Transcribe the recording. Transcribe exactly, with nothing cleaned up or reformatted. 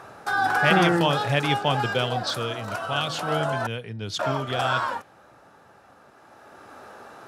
How do you find how do you find the balance uh, in the classroom, in the in the schoolyard?